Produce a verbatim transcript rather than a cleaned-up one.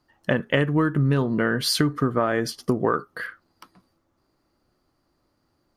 and Edward Milner supervised the work.